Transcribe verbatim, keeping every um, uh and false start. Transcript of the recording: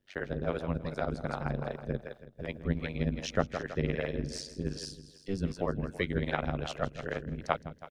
Sure, that was one of the things I was going to highlight, that I think bringing in structured data is is is important, figuring out how to structure it. And you talked